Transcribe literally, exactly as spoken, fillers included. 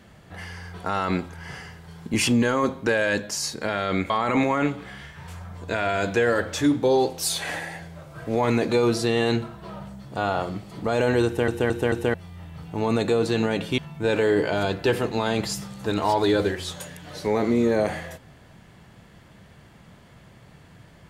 Um, you should note that um, bottom one, uh, there are two bolts, one that goes in um, right under the third, third, third, third, and one that goes in right here that are uh, different lengths than all the others. So let me uh,